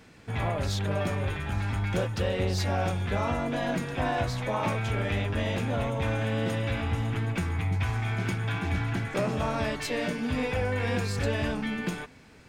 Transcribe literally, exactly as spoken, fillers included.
But days have gone and passed while dreaming away. The light in here is dim,